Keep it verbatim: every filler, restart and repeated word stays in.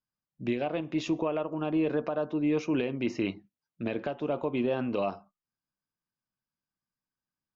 Bigarren pisuko alargunari erreparatu diozu lehenbizi, merkaturako bidean doa.